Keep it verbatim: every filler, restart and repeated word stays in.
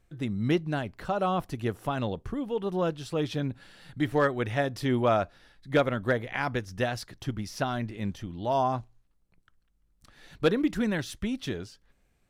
the midnight cutoff to give final approval to the legislation before it would head to uh, Governor Greg Abbott's desk to be signed into law. But in between their speeches,